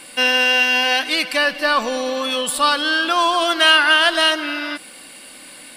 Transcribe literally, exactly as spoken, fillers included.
ملائكته يصلون على النبي